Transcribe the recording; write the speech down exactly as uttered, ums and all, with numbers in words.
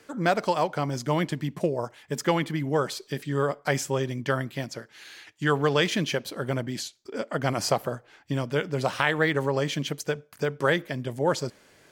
medical outcome is going to be poor. It's going to be worse if you're isolating during cancer. Your relationships are going to be are going to suffer. You know, there, there's a high rate of relationships that that break and divorces.